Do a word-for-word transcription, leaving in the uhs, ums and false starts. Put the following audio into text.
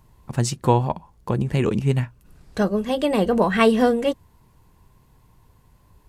Francisco họ có những thay đổi như thế nào? Trời, con thấy cái này có bộ hay hơn cái